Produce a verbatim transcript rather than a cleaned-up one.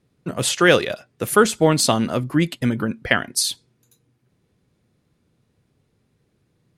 Australia, the firstborn son of Greek immigrant parents.